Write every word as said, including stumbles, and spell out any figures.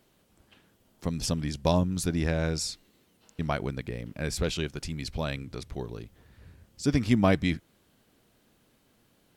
from some of these bums that he has, he might win the game, and especially if the team he's playing does poorly. So I think he might be